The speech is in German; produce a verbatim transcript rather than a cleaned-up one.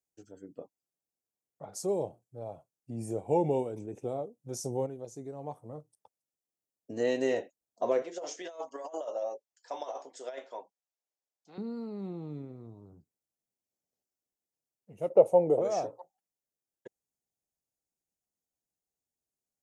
verfügbar. Ach so, ja. Diese Homo-Entwickler wissen wohl nicht, was sie genau machen, ne? Ne, ne. Aber da gibt's auch Spiele auf Brawlhalla, da kann man ab und zu reinkommen. Hm. Ich habe davon Habe ich gehört. schon